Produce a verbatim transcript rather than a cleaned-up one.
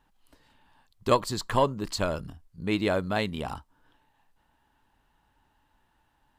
Doctors conned the term mediomania